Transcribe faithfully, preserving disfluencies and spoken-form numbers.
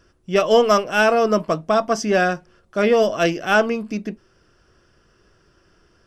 Yaong ang araw ng pagpapasya, kayo ay aming titip